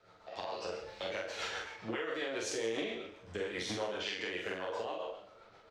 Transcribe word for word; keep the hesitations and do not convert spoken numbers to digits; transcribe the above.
Okay. We're of the understanding that it's not a G P Female club.